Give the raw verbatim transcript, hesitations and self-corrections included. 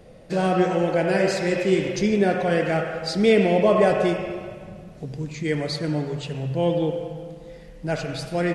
Slavi ovoga najsvetijeg čina kojega smijemo obavljati, upućujemo svemogućemu Bogu, našem stvoritelju.